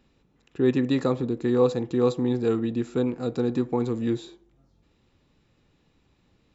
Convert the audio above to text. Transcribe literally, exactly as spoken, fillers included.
Creativity comes with the chaos and chaos means there will be different alternative points of views